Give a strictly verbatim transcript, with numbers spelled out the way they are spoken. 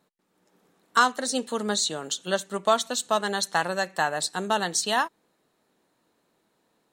Altres informacions: les propostes poden estar redactades en valencià